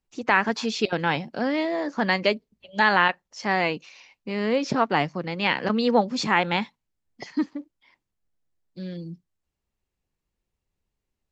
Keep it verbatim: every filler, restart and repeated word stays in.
ที่ตาเขาเฉียวๆหน่อยเออคนนั้นก็ยิ้มน่ารักใช่เอ้ยชอบหลายคนนะเนี่ยแล้วมีวงผู้ชายไหมอืม